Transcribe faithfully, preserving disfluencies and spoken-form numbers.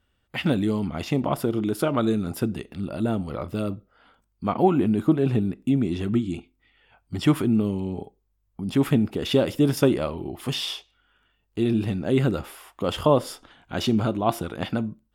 إحنا اليوم عايشين بعصر اللي صعب علينا نصدق إن الألام والعذاب معقول إنه يكون لهن قيمة إيجابية. بنشوف إنه بنشوفهن كأشياء كتير سيئة وفش إلهن أي هدف. كأشخاص عايشين بهذا العصر إحنا